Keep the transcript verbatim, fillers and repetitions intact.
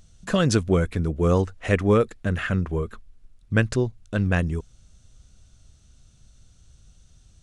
Kinds of work in the world: headwork and handwork, mental and manual.